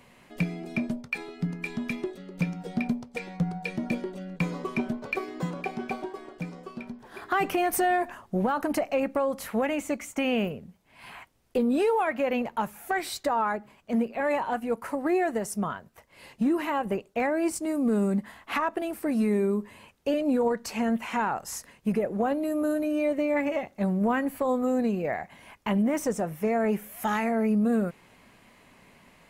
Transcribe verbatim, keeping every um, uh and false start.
Hi Cancer, welcome to April twenty sixteen. And you are getting a fresh start in the area of your career this month. You have the Aries new moon happening for you in your tenth house. You get one new moon a year there and one full moon a year. And this is a very fiery moon.